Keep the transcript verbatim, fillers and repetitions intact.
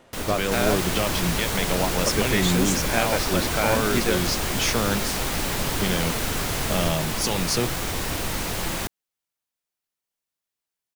available, or the jobs you can get make a lot less money. You lose the house, lose cars, lose insurance, you know, um, so on and so forth.